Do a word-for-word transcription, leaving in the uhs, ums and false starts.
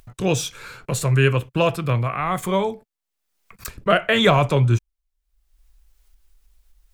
Tros was dan weer wat platter dan de Avro. Maar, en je had dan dus